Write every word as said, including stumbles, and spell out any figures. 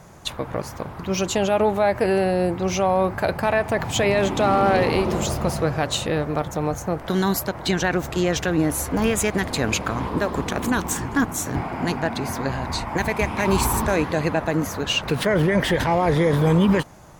po prostu. Dużo ciężarówek, dużo karetek przejeżdża i to wszystko słychać bardzo mocno. Tu non-stop ciężarówki jeżdżą, jest, no jest jednak ciężko. Dokucza w nocy, nocy najbardziej słychać. Nawet jak pani stoi, to chyba pani słyszy. To coraz większy hałas jest, no niby